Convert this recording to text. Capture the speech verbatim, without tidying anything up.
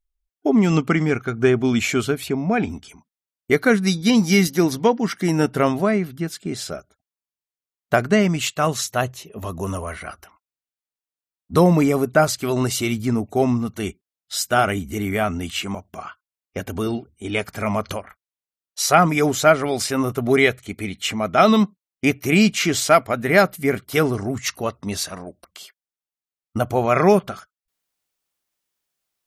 Помню, например, когда я был еще совсем маленьким, я каждый день ездил с бабушкой на трамвае в детский сад. Тогда я мечтал стать вагоновожатым. Дома я вытаскивал на середину комнаты старый деревянный чемопа. Это был электромотор. Сам я усаживался на табуретке перед чемоданом и три часа подряд вертел ручку от мясорубки. На поворотах